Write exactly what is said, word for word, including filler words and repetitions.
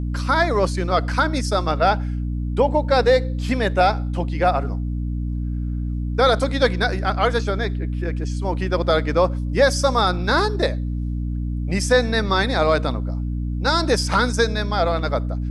カイロスというのは神様がどこかで決めた時があるの。だから時々な、あるでしょうね、質問を聞いたことあるけど、イエス様はなんでにせんねんまえに現れたのか、なんでさんぜんねんまえ現れなかった。